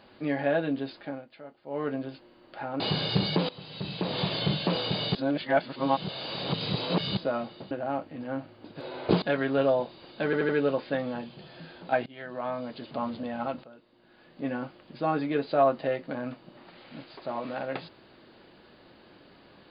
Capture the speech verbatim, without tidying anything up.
in your head and just kind of truck forward and just pound it. So put it out, you know. Every little, every every little thing I I hear wrong, it just bums me out. But you know, as long as you get a solid take, man, that's all that matters.